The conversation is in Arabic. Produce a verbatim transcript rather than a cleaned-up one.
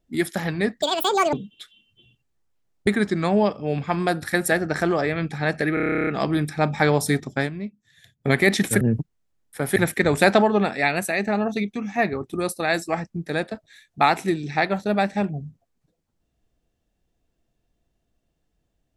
يفتح النت. فكره ان هو ومحمد خالد ساعتها دخله ايام امتحانات تقريبا قبل الامتحانات بحاجه بسيطه، فاهمني؟ فما كانتش الفكره. مم. ففكره في كده. وساعتها برضه انا يعني انا ساعتها انا رحت جبت له الحاجه، قلت له يا اسطى أنا عايز واحد اتنين تلاته، بعت لي الحاجه، رحت انا بعتها لهم.